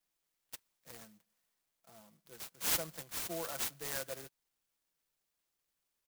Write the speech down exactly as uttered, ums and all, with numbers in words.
And um, there's, there's something for us there that is